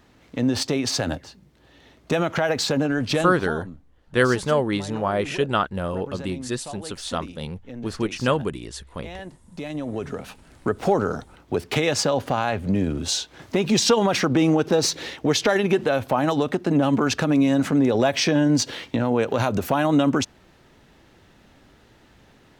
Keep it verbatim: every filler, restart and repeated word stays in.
in the state Senate. Democratic Senator Jen Further, Plum, there is no reason why I should not know of the existence of something with which nobody is acquainted. And Daniel Woodruff, reporter with K S L five News. Thank you so much for being with us. We're starting to get the final look at the numbers coming in from the elections. You know, we'll have the final numbers.